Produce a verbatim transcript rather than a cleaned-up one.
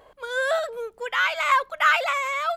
มึงกูได้แล้วกูได้แล้ว